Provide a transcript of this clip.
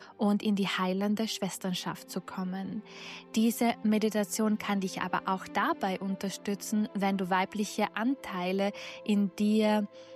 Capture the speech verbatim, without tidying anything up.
und in die heilende Schwesternschaft zu kommen. Diese Meditation kann dich aber auch dabei unterstützen, wenn du weibliche Anteile in dir